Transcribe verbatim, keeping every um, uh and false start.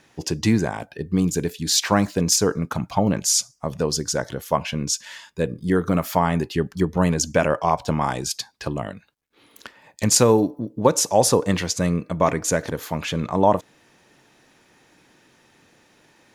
to do that. It means that if you strengthen certain components of those executive functions, that you're going to find that your, your brain is better optimized to learn. And so what's also interesting about executive function, a lot of